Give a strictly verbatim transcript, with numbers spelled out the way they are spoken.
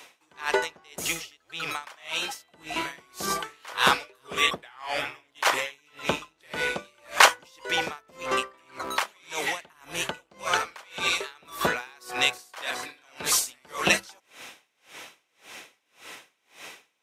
I think that you should be my main squeeze. I'ma put it down on you daily. You should be my queen. You know what I mean? What I mean? I'm the fly snake stepping on the scene. Girl, let your